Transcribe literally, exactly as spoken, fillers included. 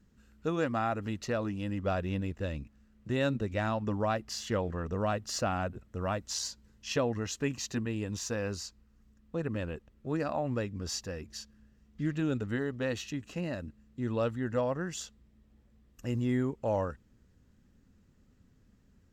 Who am I to be telling anybody anything? Then the guy on the right shoulder, the right side, the right s- shoulder speaks to me and says, wait a minute, we all make mistakes. You're doing the very best you can. You love your daughters, and you are